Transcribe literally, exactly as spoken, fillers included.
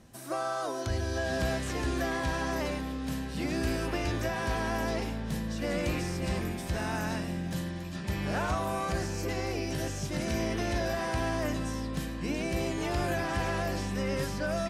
Fall in love tonight, you and I, chasing fly. I wanna see the city lights in your eyes. There's a